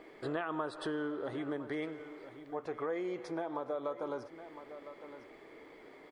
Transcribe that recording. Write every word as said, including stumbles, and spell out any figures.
ni'mas to a human being. What a great ni'mah that Allah Ta'ala has